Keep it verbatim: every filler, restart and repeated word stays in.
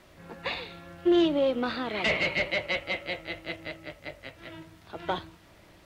నీవే మహారాజా. అబ్బా,